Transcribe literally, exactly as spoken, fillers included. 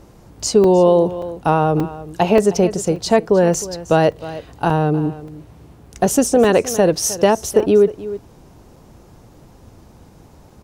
tool, um, I hesitate to say checklist, but um, a systematic set of steps that you would